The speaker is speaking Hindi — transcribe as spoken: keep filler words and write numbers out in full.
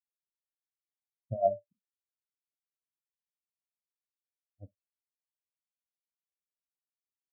हाँ, अच्छा।